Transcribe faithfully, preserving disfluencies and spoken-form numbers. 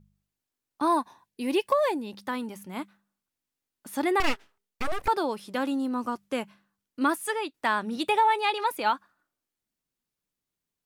ああ、百合公園に行きたいんですね。それなら、あの角を左に曲がって、まっすぐ行った右手側にありますよ。